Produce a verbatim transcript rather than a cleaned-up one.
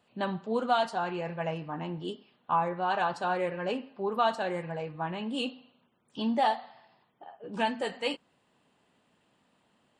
நம் பூர்வாச்சாரியர்களை வணங்கி, ஆழ்வார் ஆச்சாரியர்களை பூர்வாச்சாரியர்களை வணங்கி இந்த கிரந்தத்தை